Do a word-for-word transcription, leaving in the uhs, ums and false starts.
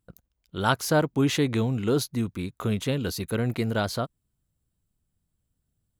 लागसार पयशे घेवन लस दिवपी खंयचेंय लसीकरण केंद्र आसा?